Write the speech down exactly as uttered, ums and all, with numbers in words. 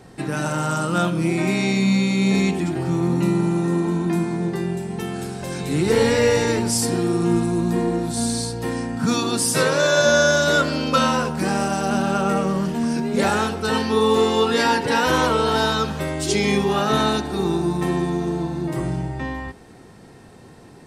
Dalam hidupku, Yesus, ku sembah Kau yang termulia dalam jiwaku.